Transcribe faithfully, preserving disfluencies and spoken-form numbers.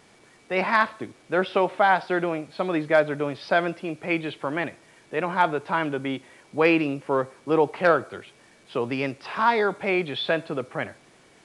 They have to. They're so fast. They're doing, some of these guys are doing seventeen pages per minute. They don't have the time to be waiting for little characters. So the entire page is sent to the printer.